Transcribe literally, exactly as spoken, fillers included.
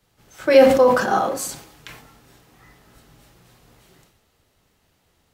Three or four curls.